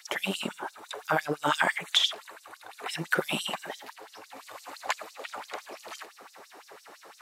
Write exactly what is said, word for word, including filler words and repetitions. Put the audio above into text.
stream are large and green.